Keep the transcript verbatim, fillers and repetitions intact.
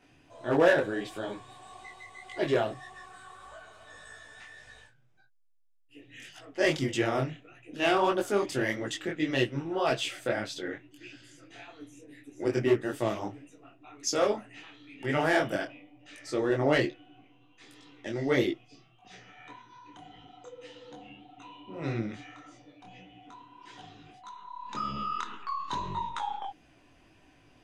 Or wherever he's from. Hi, John. Thank you, John. Now on to filtering, which could be made much faster with a Buechner funnel. So, we don't have that. So we're going to wait. And wait. Hmm.